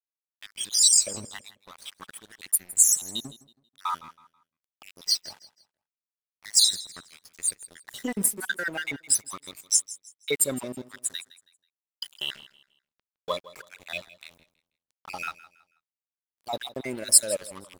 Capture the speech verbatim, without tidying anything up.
So many responsibilities um, which uh, it's difficult. It's not very many disappointments. It's a moment of time. What could I have? Uh, I mean, that's what I was wondering.